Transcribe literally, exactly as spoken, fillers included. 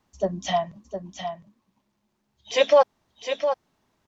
ten, ten, ten. two plus, two plus.